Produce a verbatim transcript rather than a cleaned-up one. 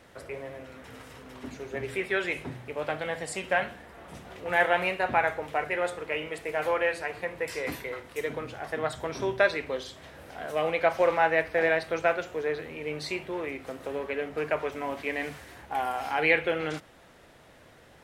tienen en sus edificios y, y por lo tanto necesitan una herramienta para compartir V A S, porque hay investigadores, hay gente que, que quiere hacer V A S consultas y pues la única forma de acceder a estos datos pues es ir in situ y con todo lo que ello implica pues no lo tienen uh, abierto en un